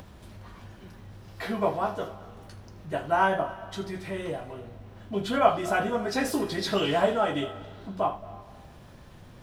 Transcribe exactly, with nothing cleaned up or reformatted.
คือแบบว่าจะอยากได้แบบชุดเท่ๆอ่ะมึงมึงช่วยแบบดีไซน์ที่มันไม่ใช่สูทเฉยๆให้หน่อยดิแบบ